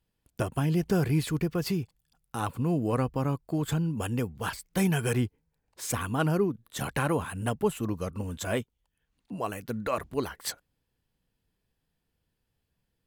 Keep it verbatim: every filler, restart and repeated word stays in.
तपाईँले त रिस उठेपछि आफ्नो वरपर को छन् भन्ने वास्तै नगरी सामानहरू झटारो हान्न पो सुरु गर्नुहुन्छ है। मलाई त डर पो लाग्छ।